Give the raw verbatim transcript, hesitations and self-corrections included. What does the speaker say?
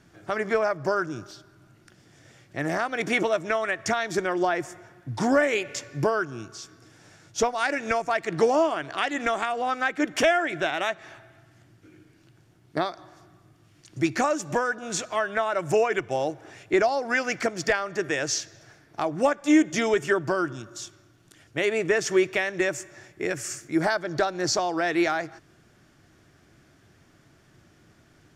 How many people have burdens? And how many people have known at times in their life great burdens? So I didn't know if I could go on. I didn't know how long I could carry that. I, now, because burdens are not avoidable, it all really comes down to this. Uh, what do you do with your burdens? Maybe this weekend, if, if you haven't done this already, I...